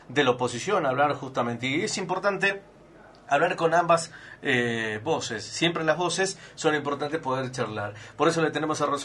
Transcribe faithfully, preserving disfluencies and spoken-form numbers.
de la oposición, hablar justamente. Y es importante hablar con ambas eh, voces. Siempre las voces son importantes poder charlar. Por eso le tenemos a Rosario